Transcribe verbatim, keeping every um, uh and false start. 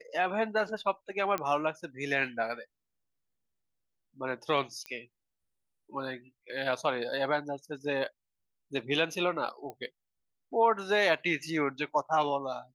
Avengers সব থেকে আমার ভালো লাগছে ভিলেনটা, মানে থ্রোনস কে, মানে সরি অ্যাভেঞ্জার্স এর যে যে ভিলেন ছিল না ওকে, ওর যে অ্যাটিটিউড, যে কথা বলা,